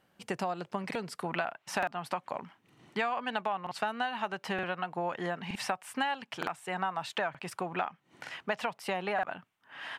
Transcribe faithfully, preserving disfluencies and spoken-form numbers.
nittiotalet på en grundskola söder om Stockholm. Jag och mina barndomsvänner hade turen att gå i en hyfsat snäll klass i en annars stökig skola med trotsiga elever.